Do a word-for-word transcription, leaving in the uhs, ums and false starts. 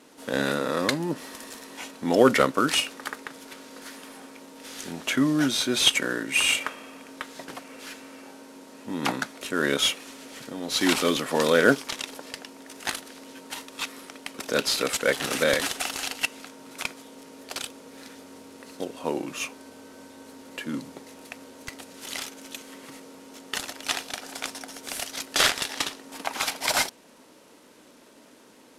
Um, more jumpers. And two resistors. Hmm, curious. And we'll see what those are for later. Put that stuff back in the bag. Little hose. Tube.